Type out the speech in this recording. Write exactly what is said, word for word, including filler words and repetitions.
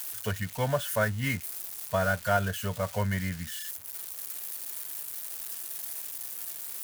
φτωχικό μας φαγί, παρακάλεσε ο Κακομοιρίδης.